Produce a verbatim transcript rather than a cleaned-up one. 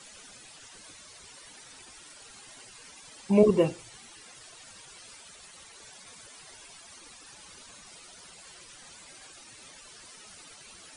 Muda.